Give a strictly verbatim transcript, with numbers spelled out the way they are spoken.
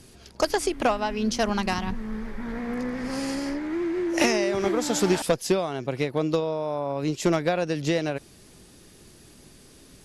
Cosa si prova a vincere una gara? È una grossa soddisfazione, perché quando vinci una gara del genere